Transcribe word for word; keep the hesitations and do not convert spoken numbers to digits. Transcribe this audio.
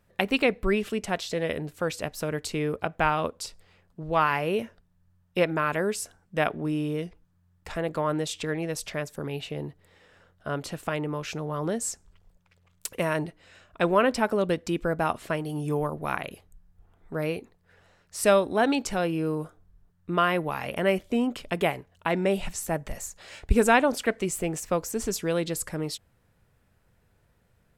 I think I briefly touched in it in the first episode or two about why it matters that we kind of go on this journey, this transformation um, to find emotional wellness. And I want to talk a little bit deeper about finding your why, right? So let me tell you my why. And I think, again, I may have said this because I don't script these things, folks. This is really just coming